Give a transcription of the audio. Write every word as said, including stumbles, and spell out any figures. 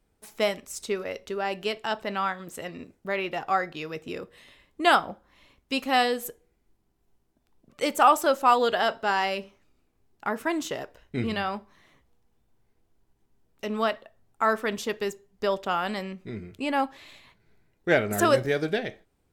fence to it? Do I get up in arms and ready to argue with you? No, because it's also followed up by our friendship, mm-hmm. you know, and what our friendship is built on. And, mm-hmm. you know. We had an argument so it, the other day.